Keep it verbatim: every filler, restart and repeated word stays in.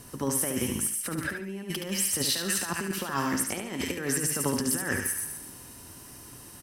savings, from premium gifts to show-stopping flowers and irresistible desserts.